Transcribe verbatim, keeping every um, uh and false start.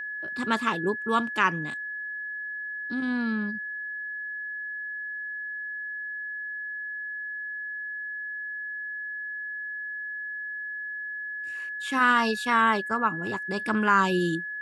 ถ้ามาถ่ายรูปร่วมกันน่ะอืมใช่ใช่ก็หวังว่าอยากได้กำไร